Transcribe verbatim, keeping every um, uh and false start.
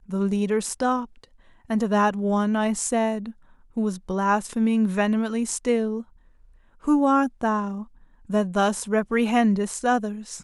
The leader stopped, and to that one I said, who was blaspheming vehemently still, Who art thou, that thus reprehendest others?